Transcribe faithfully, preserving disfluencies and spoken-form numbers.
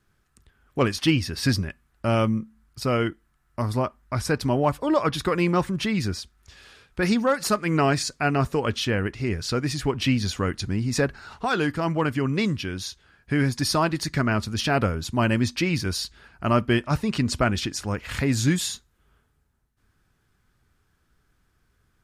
Well, it's Jesus, isn't it? Um, so I was like, I said to my wife, oh, look, I just got an email from Jesus. But he wrote something nice, and I thought I'd share it here. So this is what Jesus wrote to me. He said, "Hi, Luke, I'm one of your ninjas who has decided to come out of the shadows. My name is Jesus, and I've been, I think in Spanish it's like Jesus.